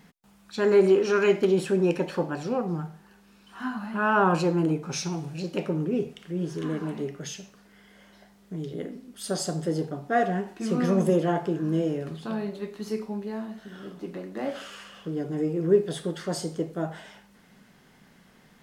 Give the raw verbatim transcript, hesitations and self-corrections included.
J'aurais été les soigner quatre fois par jour, moi. Ah ouais. Ah, j'aimais les cochons. J'étais comme lui. Lui, il aimait les cochons. Mais ça, ça me faisait pas peur, hein. C'est gros verra qui venait. Ça, il devait peser combien? Des belles bêtes? Il y en avait, oui, parce qu'autrefois, c'était pas...